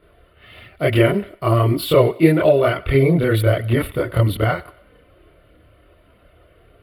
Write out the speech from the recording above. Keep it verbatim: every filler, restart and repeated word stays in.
Again, um, so in all that pain, there's that gift that comes back.